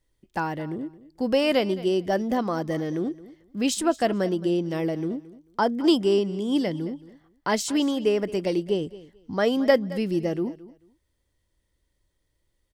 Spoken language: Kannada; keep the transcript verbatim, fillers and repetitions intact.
ತಾರನು ಕುಬೇರನಿಗೆ ಗಂಧಮಾದನನು, ವಿಶ್ವಕರ್ಮನಿಗೆ ನಳನು, ಅಗ್ನಿಗೆ ನೀಲನು, ಅಶ್ವಿನೀ ದೇವತೆಗಳಿಗೆ ಮೈಂದದ್ವಿವಿದರು,